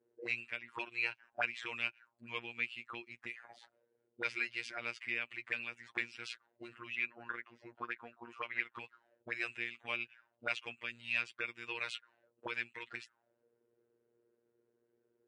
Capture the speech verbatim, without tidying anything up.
En California, Arizona, Nuevo México y Texas. Las leyes a las que aplican las dispensas incluyen un requisito de concurso abierto, mediante el cual las compañías perdedoras pueden protestar.